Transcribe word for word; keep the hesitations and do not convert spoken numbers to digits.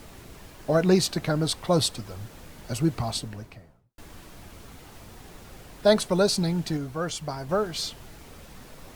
or at least to come as close to them as we possibly can. Thanks for listening to Verse by Verse.